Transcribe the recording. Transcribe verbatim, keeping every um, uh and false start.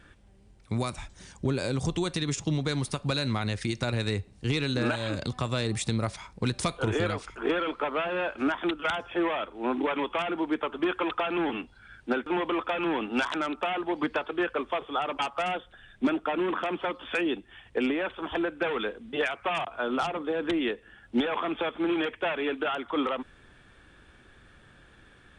واضح. والخطوات اللي باش تقوموا بها مستقبلا معناها في اطار هذا غير القضايا اللي باش تم رفعها ولا تفكروا في رفعها؟ غير القضايا نحن دعاة حوار ونطالب بتطبيق القانون، نلزمه بالقانون. نحن نطالب بتطبيق الفصل أربعة عشر من قانون خمسة وتسعين اللي يسمح للدولة بإعطاء الأرض هذه مئة وخمسة وثمانين هكتار هي البيع الكل